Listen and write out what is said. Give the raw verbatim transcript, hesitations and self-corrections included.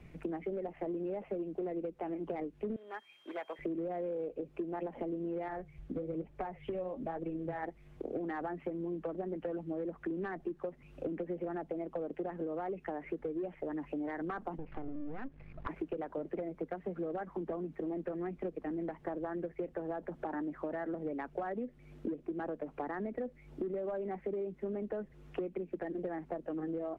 La estimación de la salinidad se vincula directamente al clima y la posibilidad de estimar la salinidad desde el espacio va a brindar un avance muy importante en todos los modelos climáticos. Entonces se van a tener coberturas globales, cada siete días se van a generar mapas de salinidad, así que la cobertura en este caso es global junto a un instrumento nuestro que también va a estar dando ciertos datos para mejorar los del Aquarius y estimar otros parámetros, y luego hay una serie de instrumentos que principalmente van a estar tomando